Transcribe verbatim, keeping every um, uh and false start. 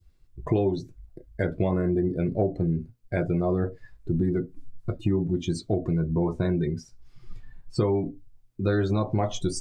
closed at one ending and open at another to be the a tube which is open at both endings. So there is not much to